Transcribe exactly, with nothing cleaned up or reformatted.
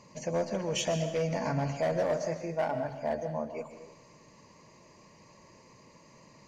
ارتباط روشنی بین عملکرد عاطفی و عملکرد مالی خوب.